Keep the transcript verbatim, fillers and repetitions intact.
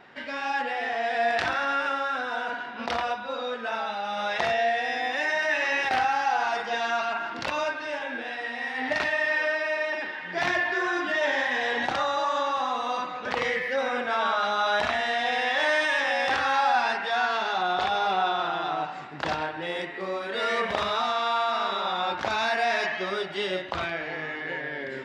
तुझ पर